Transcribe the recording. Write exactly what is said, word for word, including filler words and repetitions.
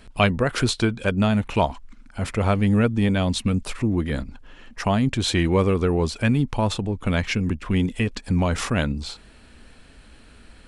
I breakfasted at nine o'clock after having read the announcement through again, trying to see whether there was any possible connection between it and my friends.